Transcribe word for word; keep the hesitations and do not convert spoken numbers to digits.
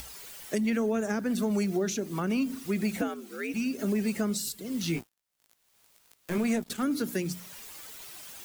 And you know what happens when we worship money? We become greedy and we become stingy. And we have tons of things.